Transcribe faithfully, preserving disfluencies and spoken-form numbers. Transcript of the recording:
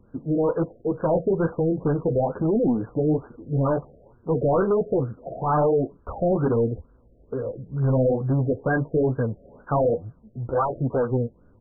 you know, it's, it's also the same thing for black communities. There's, you know, regardless of how targeted, uh, you know, these offenses and how black people are getting